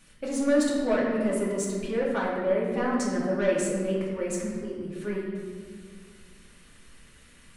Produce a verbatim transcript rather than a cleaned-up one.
It is most important because it is to purify the very fountain of the race and make the race completely free.